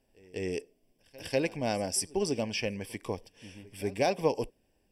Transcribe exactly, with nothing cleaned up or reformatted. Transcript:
חלק מה, מהסיפור זה גם שהן מפיקות. וגל כבר